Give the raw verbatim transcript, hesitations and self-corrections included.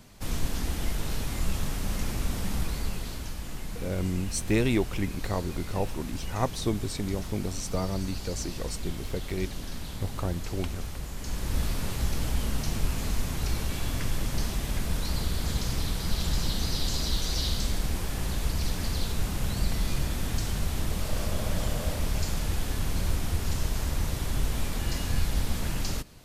ähm, Stereo-Klinkenkabel gekauft und ich habe so ein bisschen die Hoffnung, dass es daran liegt, dass ich aus dem Effektgerät noch keinen Ton habe.